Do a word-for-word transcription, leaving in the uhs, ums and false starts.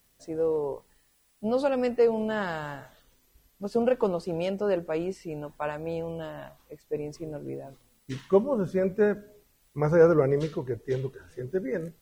Ha sido no solamente una, pues un reconocimiento del país, sino para mí una experiencia inolvidable. ¿Y cómo se siente, más allá de lo anímico, que entiendo que se siente bien,